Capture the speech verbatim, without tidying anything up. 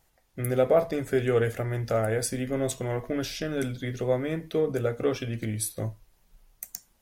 Nella parte inferiore frammentaria si riconoscono alcune scene del ritrovamento della croce di Cristo.